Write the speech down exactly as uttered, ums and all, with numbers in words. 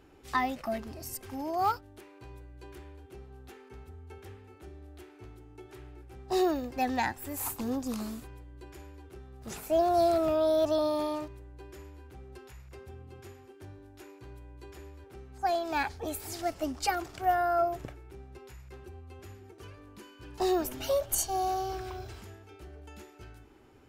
Are you going to school? The mouse is singing. He's singing, reading, playing at races with the jump rope. He was painting.